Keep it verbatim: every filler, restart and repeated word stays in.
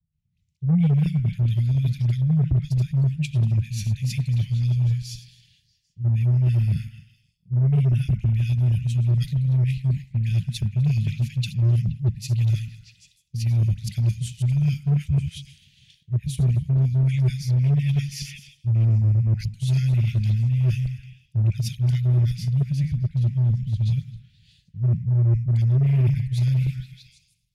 Muy amable con los jugadores de Dragon, porque está mucho de sesenta y cinco de jugadores de una buena propiedad de los Juegos Olímpicos de México que me da mucha pena y la fecha no ni siquiera ha sido refrescando sus jugadores. Eso es como buenas mineras de Macatuzal y de la minera de las armas y no sé qué porque no puedo procesar. Ganó Macatuzal